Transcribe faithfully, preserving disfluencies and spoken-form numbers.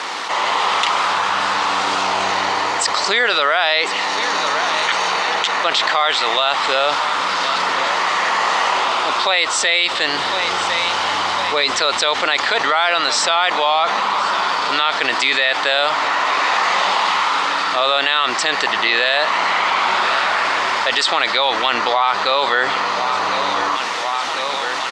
It's clear to the right. It's clear to the right. A bunch of cars to the left, though. We'll play it safe and wait until it's open. I could ride on the sidewalk. I'm not going to do that, though. Although now I'm tempted to do that. I just want to go one block over.